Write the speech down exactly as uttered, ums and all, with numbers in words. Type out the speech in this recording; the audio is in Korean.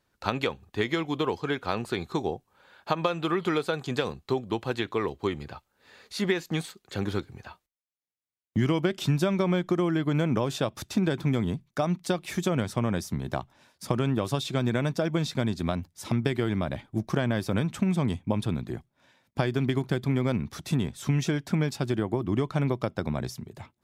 강경, 대결 구도로 흐를 가능성이 크고 한반도를 둘러싼 긴장은 더욱 높아질 걸로 보입니다. 씨비에스 뉴스 장규석입니다. 유럽의 긴장감을 끌어올리고 있는 러시아 푸틴 대통령이 깜짝 휴전을 선언했습니다. 서른여섯 시간이라는 짧은 시간이지만 삼백여일 만에 우크라이나에서는 총성이 멈췄는데요. 바이든 미국 대통령은 푸틴이 숨 쉴 틈을 찾으려고 노력하는 것 같다고 말했습니다.